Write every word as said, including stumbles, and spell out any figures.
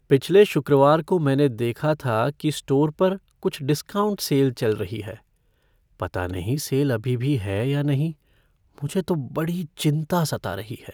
पिछले शुक्रवार को मैंने देखा था कि स्टोर पर कुछ डिस्काउंट सेल चल रही है। पता नहीं सेल अभी भी है या नहीं। मुझे तो बड़ी चिंता सता रही है।